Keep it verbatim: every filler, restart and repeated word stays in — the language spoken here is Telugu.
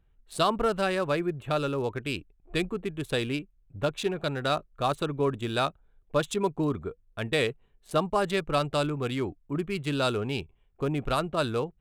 సాంప్రదాయ వైవిధ్యాలలో ఒకటి తెంకుతిట్టు శైలి, దక్షిణ కన్నడ, కాసరగోడ్ జిల్లా, పశ్చిమ కూర్గ్ అంటే సంపాజే ప్రాంతాలు మరియు ఉడుపి జిల్లాలోని కొన్ని ప్రాంతాల్లో.